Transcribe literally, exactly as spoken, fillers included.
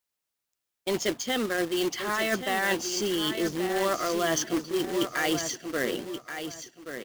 In September, the entire Barents Sea is more or less completely ice-free.